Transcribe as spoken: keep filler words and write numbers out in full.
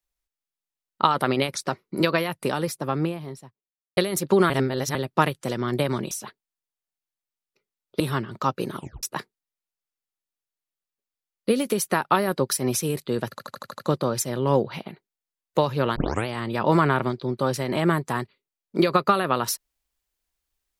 Aatamin Exto, joka jätti alistavan miehensä ja lensi punaisemmelle säälle parittelemaan demonissa. Lihanan kapinallista. Lilithistä ajatukseni siirtyivät kotoiseen Louheen, Pohjolan reään ja oman arvon tuntoiseen emäntään, joka Kalevalassa